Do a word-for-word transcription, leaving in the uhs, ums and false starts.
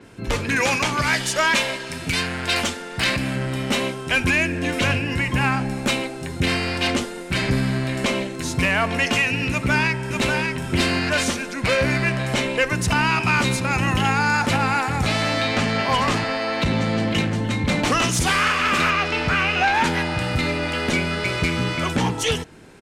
Put me on the right track, and then you let me down. Stab me in the back, the back, that's just you, baby, every time I turn around. Oh, criticize my love, won't you